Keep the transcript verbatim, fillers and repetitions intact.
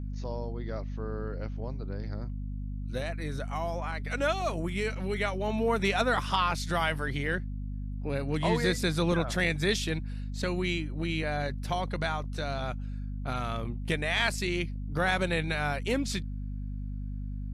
That's all we got for F one today, huh? That is all I got. No, we we got one more. The other Haas driver here. We'll, we'll use oh, yeah, this as a little yeah. transition. So we we uh, talk about uh, um, Ganassi grabbing an uh, IMSA